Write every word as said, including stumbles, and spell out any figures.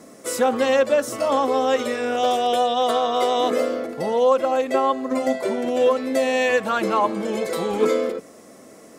Ця небесна я, подай нам руку, не дай нам муку.